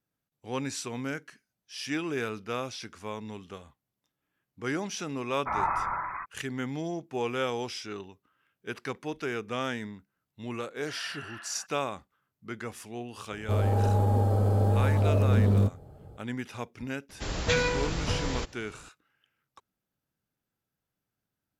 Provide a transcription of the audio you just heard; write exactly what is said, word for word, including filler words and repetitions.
רוני סומק, שיר לילדה שכבר נולדה. ביום שנולדת, חיממו פועלי האושר את כפות הידיים מול האש שהוצתה בגפרור חייך. לילה לילה, אני מתהפנת מכל נשימתך.